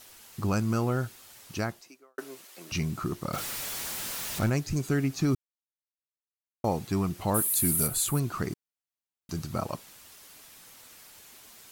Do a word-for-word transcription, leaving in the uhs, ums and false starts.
Glenn Miller, Jack Teagarden, and Gene Krupa. By nineteen thirty-two, all due in part to the swing craze that developed.